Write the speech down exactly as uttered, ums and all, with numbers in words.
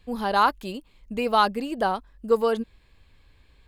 ਹਰਾ ਕੇ ਦੇਵਾਗਰੀ ਦਾ ਗਵਰਨਰ